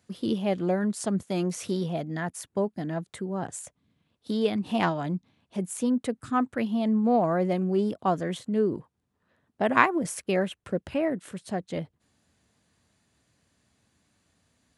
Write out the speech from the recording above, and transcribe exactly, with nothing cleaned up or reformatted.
he had learned some things he had not spoken of to us. He and Helen had seemed to comprehend more than we others knew. But I was scarce prepared for such a